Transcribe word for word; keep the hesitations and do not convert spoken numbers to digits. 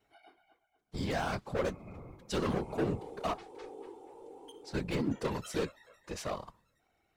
いやー、これ、ちょっともうこん、あ、それ、幻冬杖ってさ、